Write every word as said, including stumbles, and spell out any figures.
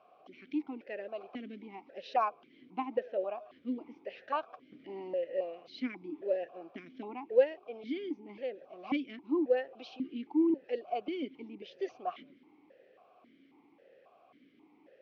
الحقيقة والكرامة اللي طلب بها الشعب بعد الثورة هو استحقاق شعبي ومتاع الثورة، وإنجاز مهام الهيئة هو باش يكون الأداة اللي باش تسمح